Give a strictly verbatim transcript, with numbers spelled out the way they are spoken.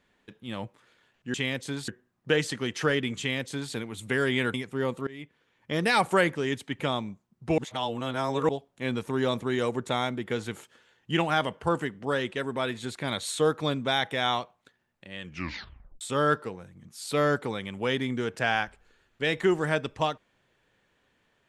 you know, your chances, basically trading chances, and it was very entertaining at three on three. And now, frankly, it's become unanalytical in the three on three overtime, because if you don't have a perfect break, everybody's just kind of circling back out and just circling and circling and waiting to attack. Vancouver had the puck